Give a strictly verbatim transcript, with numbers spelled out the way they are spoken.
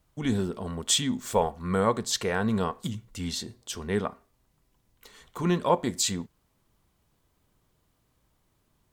Ulighed og motiv for mørkets gerninger i disse tunneller. Kun en objektiv